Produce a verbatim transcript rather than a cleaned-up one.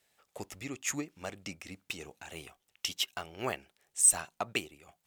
Koth biro chwe mar digri piero ariyo tich ang'wen saa abirio